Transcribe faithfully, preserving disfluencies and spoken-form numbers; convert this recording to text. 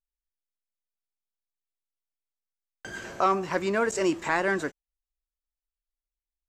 Um, have you noticed any patterns or